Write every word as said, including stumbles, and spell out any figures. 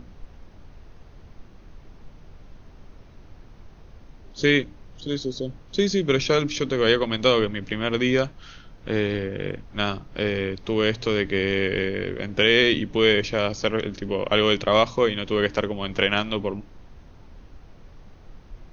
Sí, sí, sí, sí. Sí, sí, pero ya yo te había comentado que mi primer día, eh, nada, eh, tuve esto de que entré y pude ya hacer el tipo algo del trabajo y no tuve que estar como entrenando por...